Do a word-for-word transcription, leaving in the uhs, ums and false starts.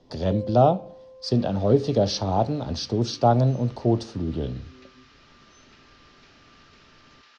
Grempler sind ein häufiger Schaden an Stoßstangen und Kotflügeln.